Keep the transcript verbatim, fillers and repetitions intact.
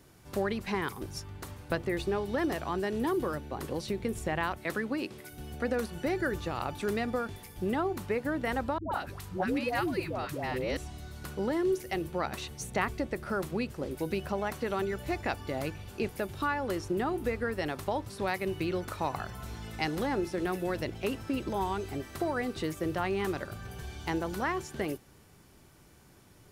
forty pounds. But there's no limit on the number of bundles you can set out every week. For those bigger jobs, remember, no bigger than a bug. A V W bug, that is. Limbs and brush stacked at the curb weekly will be collected on your pickup day if the pile is no bigger than a Volkswagen Beetle car. And limbs are no more than eight feet long and four inches in diameter. And the last thing